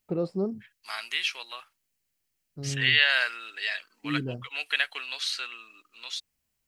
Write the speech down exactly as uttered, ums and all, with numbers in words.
كده اصلا. ما عنديش والله. بس امم هي ال... يعني بقول لك تقيلة. ممكن ممكن اكل نص ال... نص